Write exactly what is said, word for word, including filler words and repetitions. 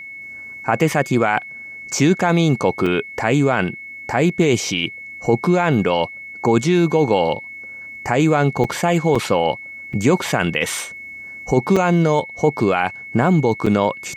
宛先は中華民国台湾台北市北安路ごじゅうご号台湾国際放送玉山です。北安の北は南北の北